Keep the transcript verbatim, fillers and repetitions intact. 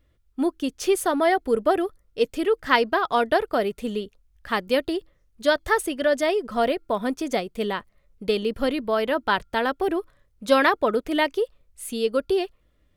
ମୁଁ କିଛି ସମୟ ପୂର୍ବରୁ ଏଥିରୁ ଖାଇବା ଅର୍ଡର କରିଥିଲି, ଖାଦ୍ୟଟି ଯଥାଶୀଘ୍ର ଯାଇ ଘରେ ପହଞ୍ଚି ଯାଇଥିଲା। ଡେଲିଭରି ବୟର ବାର୍ତ୍ତାଳାପରୁ ଜଣାପଡ଼ୁଥିଲା କି ସିଏ ଗୋଟିଏ